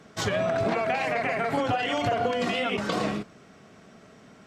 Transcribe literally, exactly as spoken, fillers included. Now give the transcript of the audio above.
Какая, какую дают, такую